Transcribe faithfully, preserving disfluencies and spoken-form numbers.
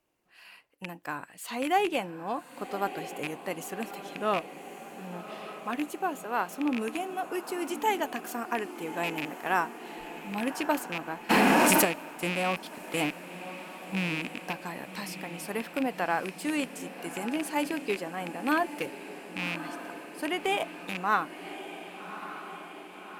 なんか最大限の言葉として言ったりするんだけど、うん、マルチバースはその無限の宇宙自体がたくさんあるっていう概念だから、マルチバースの方が実は全然大きくて、うん、だから確かにそれ含めたら宇宙一って全然最上級じゃないんだなって思いました。それで今